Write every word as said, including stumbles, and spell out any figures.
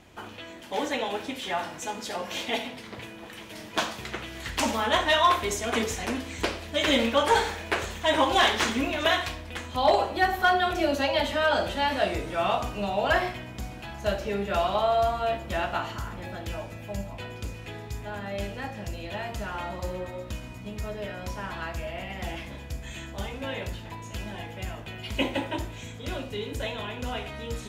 保證我會 keep 住有恒心做嘅。同埋咧喺 office 有條繩，你哋唔覺得係好危險嘅咩？好，一分鐘跳繩嘅 challenge 咧就完咗，我咧就跳咗有一百下，一分鐘瘋狂咁跳。但係 Natalie 咧就應該都有三十下嘅。我應該用長繩係 fail 嘅，如果用短繩我應該係堅持。